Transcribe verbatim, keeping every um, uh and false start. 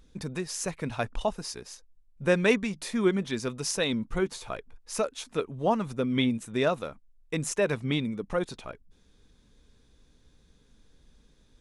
To this second hypothesis, there may be two images of the same prototype, such that one of them means the other, instead of meaning the prototype.